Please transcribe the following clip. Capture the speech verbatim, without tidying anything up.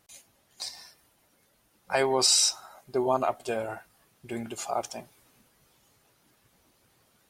I was the one up there, doing the farting.